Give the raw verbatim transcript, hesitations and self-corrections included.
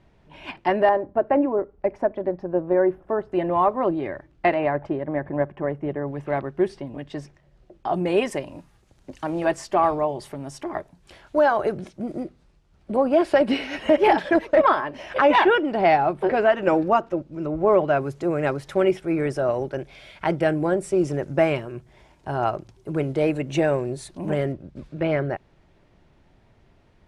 And then, but then you were accepted into the very first, the inaugural year at A R T, at American Repertory Theater, with Robert Brustein, which is amazing. I mean, you had star roles from the start. Well, it, well, yes, I did. Yeah, come on. I yeah. shouldn't have, because I didn't know what the, in the world I was doing. I was twenty-three years old, and I'd done one season at BAM uh, when David Jones mm-hmm. ran BAM. That